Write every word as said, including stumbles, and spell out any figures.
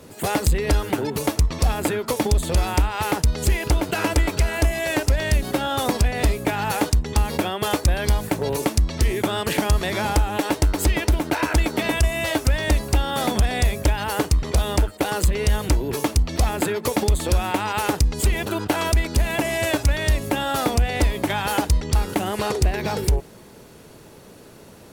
Fazer amor, fazer o corpo suar. Se tu tá me querendo, então vem cá. A cama pega fogo e vamos chamegar. Se tu tá me querendo, então vem cá. Vamos fazer amor, fazer o corpo suar. Se tu tá me querendo, então vem cá. A cama pega fogo.